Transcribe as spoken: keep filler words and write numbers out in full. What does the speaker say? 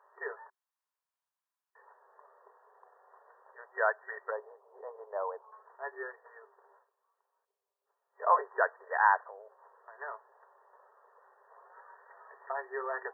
Two. You judge me, Fred, and you know it. I judge you. You always judge me, you asshole. I know. I find you like a